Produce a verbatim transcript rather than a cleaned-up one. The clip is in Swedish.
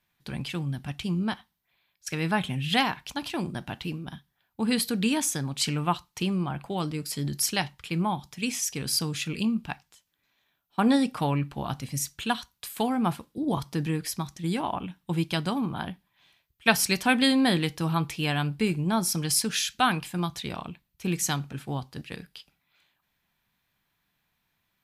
en kronor per timme. Ska vi verkligen räkna kronor per timme? Och hur står det sig mot kilowattimmar, koldioxidutsläpp, klimatrisker och social impact? Har ni koll på att det finns plattformar för återbruksmaterial och vilka de är? Plötsligt har det blivit möjligt att hantera en byggnad som resursbank för material, till exempel för återbruk.